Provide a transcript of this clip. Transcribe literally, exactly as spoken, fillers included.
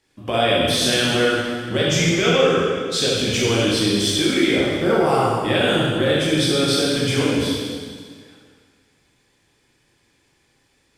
By Adam Sandler. Reggie Miller set to join us in studio. Been a while. Yeah, Reg is uh, set to join us.